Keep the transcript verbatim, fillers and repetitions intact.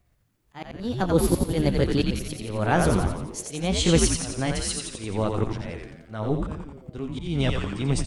Одни обусловлены пытливостью его разума, стремящегося познать все, что его окружает, наука, другие — необходимость